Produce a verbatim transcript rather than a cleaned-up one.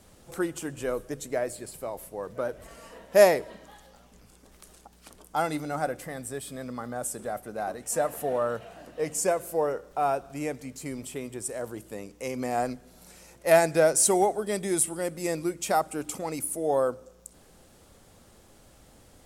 preacher joke that you guys just fell for. But hey, I don't even know how to transition into my message after that, except for except for uh, the empty tomb changes everything. Amen. And uh, so what we're going to do is we're going to be in Luke chapter twenty-four.